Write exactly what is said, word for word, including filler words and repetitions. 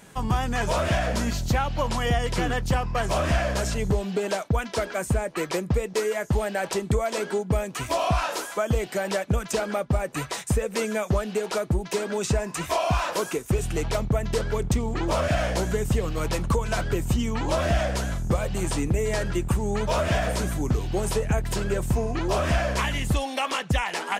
Manners, this chapa moya ikana chapas. Mashibombela one pakasate, then pede ya kwana tintwale kubanki. Pale kanya no chama party, saving up one day ukakuke mushanti. Okay, firstly kampante po two, over fiono then call up a few. Bodies in A and the crew, full bonse acting a fool. Alizunga majala.